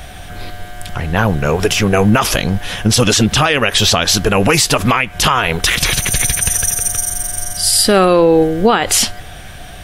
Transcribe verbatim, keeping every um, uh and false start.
I now know that you know nothing, and so this entire exercise has been a waste of my time. So, what?